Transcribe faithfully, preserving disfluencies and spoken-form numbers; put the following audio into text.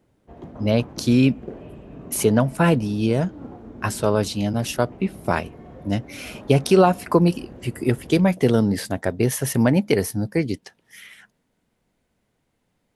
né, que você não faria a sua lojinha na Shopify, né? E aqui lá ficou me, eu fiquei martelando isso na cabeça a semana inteira, você não acredita?